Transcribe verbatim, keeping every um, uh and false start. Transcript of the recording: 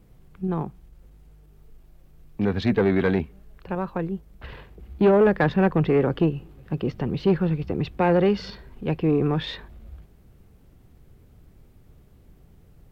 No. ¿Necesita vivir allí? Trabajo allí. Yo la casa la considero aquí. Aquí están mis hijos, aquí están mis padres y aquí vivimos